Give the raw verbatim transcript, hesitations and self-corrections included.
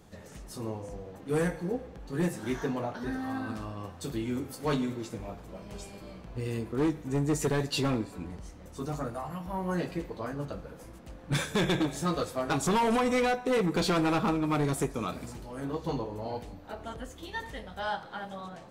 その予約をとりあえず入れてもらってとか、ちょっとそこは優遇してもらってもらいました。えー、これ全然世代で違うんですね。そうだから奈良ファンはね結構大変だったみたいです。おじさんたち大変。その思い出があって昔は奈良ファンがまれがセットなんです。大変だったんだろうな。あと私気になってるのがあの